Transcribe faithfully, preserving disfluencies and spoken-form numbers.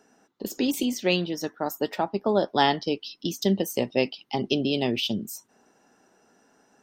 The species ranges across the tropical Atlantic, eastern Pacific, and Indian Oceans.